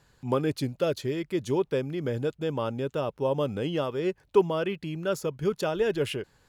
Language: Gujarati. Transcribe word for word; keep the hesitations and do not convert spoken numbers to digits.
મને ચિંતા છે કે જો તેમની મહેનતને માન્યતા આપવામાં નહીં આવે તો મારી ટીમના સભ્યો ચાલ્યા જશે.